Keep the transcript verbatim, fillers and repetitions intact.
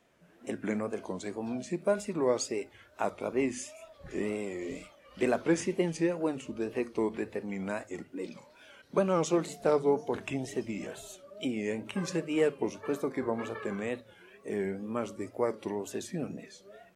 El Pleno del Consejo Municipal si lo hace a través de, de la presidencia o en su defecto determina el Pleno. Bueno, han solicitado por quince días y en quince días por supuesto que vamos a tener eh, más de cuatro sesiones.